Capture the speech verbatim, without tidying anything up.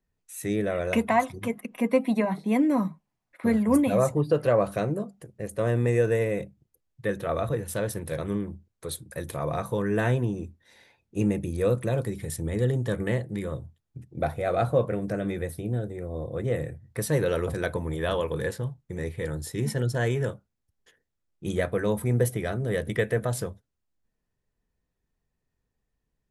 Sí, la ¿Qué verdad que tal? sí. ¿Qué, te- qué te pilló haciendo? Fue Pues el estaba lunes. justo trabajando, t- estaba en medio de, del trabajo, ya sabes, entregando un, pues, el trabajo online y, y me pilló, claro, que dije, se me ha ido el internet, digo, bajé abajo a preguntarle a mi vecino, digo, oye, ¿qué se ha ido la luz en la comunidad o algo de eso? Y me dijeron, sí, se nos ha ido. Y ya pues luego fui investigando, ¿y a ti qué te pasó?